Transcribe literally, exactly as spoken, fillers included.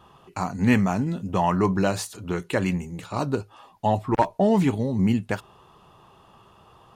à Neman, dans l'oblast de Kaliningrad, emploie environ mille personnes.